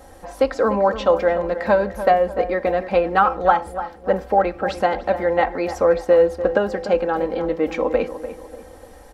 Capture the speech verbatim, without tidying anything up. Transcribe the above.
six or more children, the code says that you're going to pay not less than forty percent of your net resources, but those are taken on an individual basis.